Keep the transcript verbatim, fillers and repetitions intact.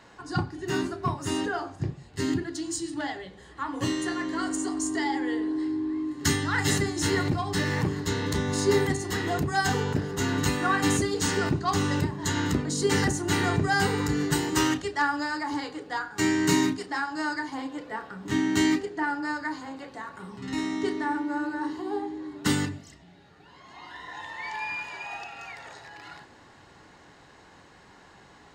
Jock the nose, the bottle stuffed. Deep in the jeans she's wearing. I'm hooked and I can't stop staring. I ain't saying she a gold digger, she messing with her bro. I ain't saying she a gold digger, but she messing with her bro. Get down, girl, go ahead, get down. Get down, girl, go ahead, get down. Get down, girl, go ahead, get down. Get down, girl, go ahead.